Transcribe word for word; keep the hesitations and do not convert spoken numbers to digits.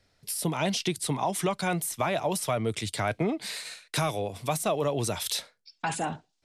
Zum Einstieg, zum Auflockern zwei Auswahlmöglichkeiten. Caro, Wasser oder O-Saft? Wasser.